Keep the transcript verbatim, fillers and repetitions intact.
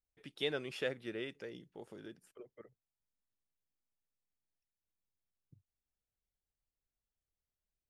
pequena, não enxergo direito, aí, pô, foi doido. Foi loucura.